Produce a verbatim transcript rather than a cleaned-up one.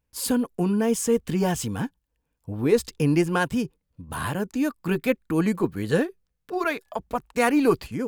सन् उन्नाइस सय त्रियासीमा वेस्ट इन्डिजमाथि भारतीय क्रिकेट टोलीको विजय पुरै अपत्यारिलो थियो!